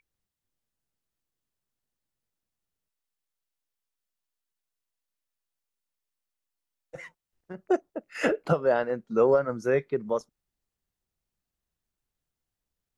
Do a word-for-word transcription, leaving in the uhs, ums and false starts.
طب يعني انت اللي هو انا مذاكر بص